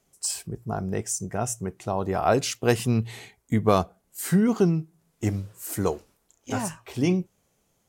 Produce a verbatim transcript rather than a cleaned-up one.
mit meinem nächsten Gast, mit Claudia Alt, sprechen über Führen im Flow. Ja. Das klingt